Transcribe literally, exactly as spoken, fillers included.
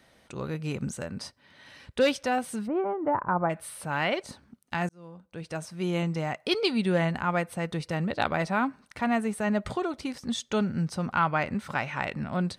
gegeben sind. Durch das Wählen der Arbeitszeit, also durch das Wählen der individuellen Arbeitszeit durch deinen Mitarbeiter, kann er sich seine produktivsten Stunden zum Arbeiten freihalten. Und